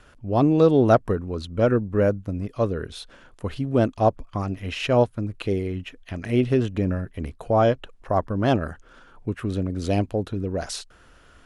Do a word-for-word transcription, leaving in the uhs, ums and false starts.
One little leopard was better bred than the others, for he went up on a shelf in the cage and ate his dinner in a quiet, proper manner, which was an example to the rest.